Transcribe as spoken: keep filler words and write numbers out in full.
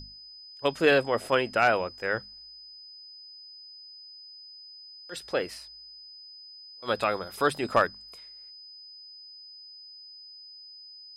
Hopefully they have more funny dialogue there. First place. What am I talking about? First new card.